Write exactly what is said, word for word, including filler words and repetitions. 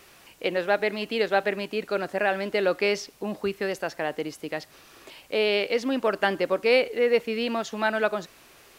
eh, nos va a permitir, os va a permitir conocer realmente lo que es un juicio de estas características. Eh, es muy importante. ¿Por qué decidimos sumárnoslo a